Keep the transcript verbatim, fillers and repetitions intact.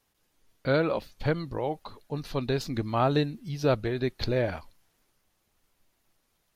Earl of Pembroke und von dessen Gemahlin Isabel de Clare.